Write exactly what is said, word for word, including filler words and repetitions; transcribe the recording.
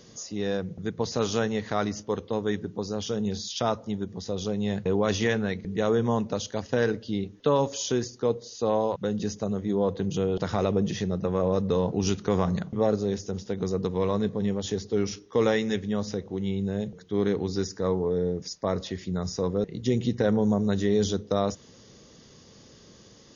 wyposażenie hali sportowej, wyposażenie szatni, wyposażenie łazienek, biały montaż, kafelki. To wszystko, co będzie stanowiło o tym, że ta hala będzie się nadawała do użytkowania. Bardzo jestem z tego zadowolony, ponieważ jest to już kolejny wniosek unijny, który uzyskał wsparcie finansowe i dzięki temu mam nadzieję, że ta